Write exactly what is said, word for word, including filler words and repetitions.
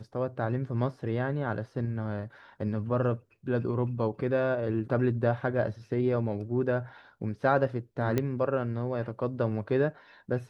مستوى التعليم في مصر، يعني على أساس إن إن في بره بلاد أوروبا وكده التابلت ده حاجة أساسية وموجودة ومساعدة في التعليم بره إن هو يتقدم وكده. بس